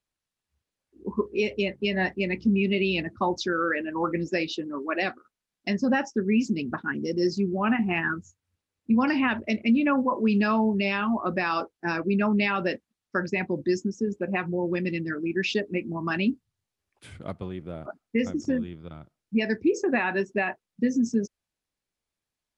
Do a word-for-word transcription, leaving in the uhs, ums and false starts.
in, in a in a community, in a culture, in an organization, or whatever. And so that's the reasoning behind it, is you want to have, you want to have, and, and you know what we know now about, uh, we know now that, for example, businesses that have more women in their leadership make more money. I believe that. Businesses, I believe that. The other piece of that is that businesses